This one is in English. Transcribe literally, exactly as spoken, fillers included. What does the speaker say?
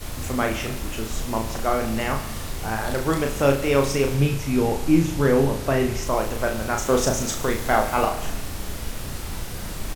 information, which was months ago and now. Uh, and the rumoured third D L C of Meteor is real, and barely started development. That's for Assassin's Creed Valhalla.